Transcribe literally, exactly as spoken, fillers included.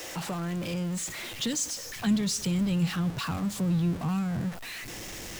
on is just understanding how powerful you are